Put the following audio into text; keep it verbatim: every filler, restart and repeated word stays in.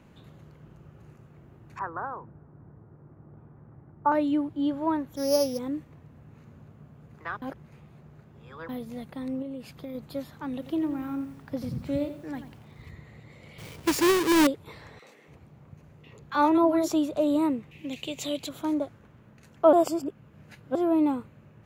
Hello. Are you evil in three A M? Not uh, guys, like I'm really scared. Just I'm looking around because it's three. Like it's not late. I don't know where it says A M. Like it's hard to find it. Oh, this is. What's it right now?